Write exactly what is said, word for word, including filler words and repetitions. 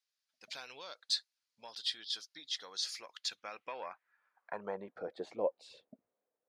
The plan worked. Multitudes of beachgoers flocked to Balboa, and many purchased lots.